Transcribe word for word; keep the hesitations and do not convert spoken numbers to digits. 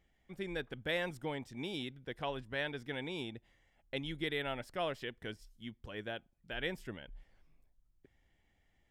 something that the band's going to need, the college band is going to need, and you get in on a scholarship because you play that that instrument.